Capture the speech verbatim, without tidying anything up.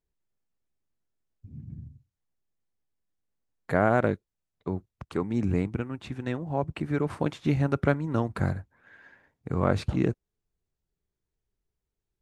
Cara, o que eu me lembro, eu não tive nenhum hobby que virou fonte de renda pra mim, não, cara. Eu acho que